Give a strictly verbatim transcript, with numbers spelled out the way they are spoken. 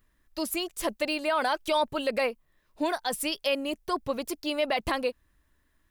ਤੁਸੀਂ ਛੱਤਰੀ ਲਿਆਉਣਾ ਕਿਉਂ ਭੁੱਲ ਗਏ? ਹੁਣ ਅਸੀਂ ਇੰਨ੍ਹੀ ਧੁੱਪ ਵਿਚ ਕਿਵੇਂ ਬੈਠਾਂਗੇ?